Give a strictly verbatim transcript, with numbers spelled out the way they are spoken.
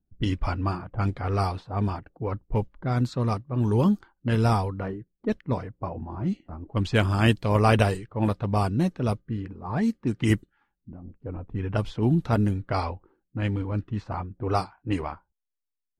ปีผ่านมาทางการลาวสามารถกวดพบการสลัดบังหลวงในลาวได้เจ็ดร้อยเป้าหมายสร้างความเสียหายต่อรายได้ของรัฐบาลในแต่ละปีหลายตึกกิบดังเจ้าหน้าที่ระดับสูงท่านหนึ่งกล่าวในมื้อวันที่สามตุลานี้ว่า